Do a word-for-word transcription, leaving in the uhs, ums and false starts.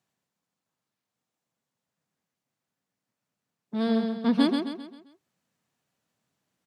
Mm, ujú.